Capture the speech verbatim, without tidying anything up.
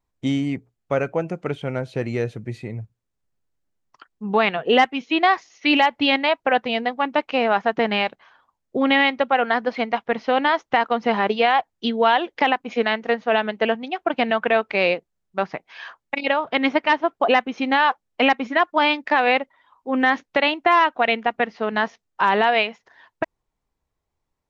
¿Y para cuántas personas sería esa piscina? Bueno, la piscina sí la tiene, pero teniendo en cuenta que vas a tener un evento para unas doscientas personas, te aconsejaría igual que a la piscina entren solamente los niños, porque no creo que, no sé. Pero en ese caso, po- la piscina, en la piscina pueden caber unas treinta a cuarenta personas a la vez.